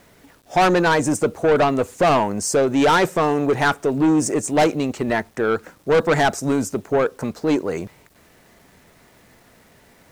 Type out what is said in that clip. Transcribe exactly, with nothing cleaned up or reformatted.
harmonizes the port on the phone. So the iPhone would have to lose its Lightning connector or perhaps lose the port completely.